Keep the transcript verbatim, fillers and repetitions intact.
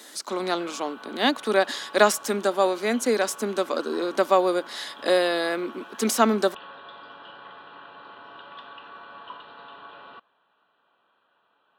z kolonialne rządy, nie? Które raz tym dawały więcej, raz tym dawa, dawały, e, tym samym dawały.